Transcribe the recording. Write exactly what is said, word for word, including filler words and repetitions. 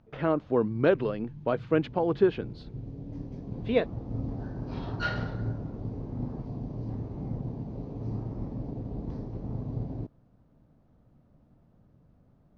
account for meddling by French politicians. Fiat.